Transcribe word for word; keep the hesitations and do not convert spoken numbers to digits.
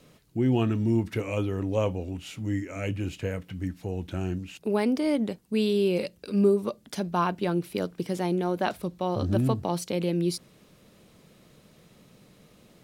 we want to move to other levels. We I just have to be full-time. When did we move to Bob Young Field? Because I know that football, mm-hmm. the football stadium used